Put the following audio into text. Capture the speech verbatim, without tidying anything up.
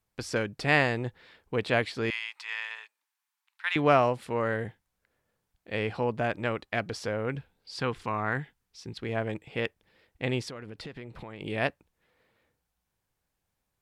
episode ten, which actually did pretty well for a Hold That Note episode so far, since we haven't hit any sort of a tipping point yet.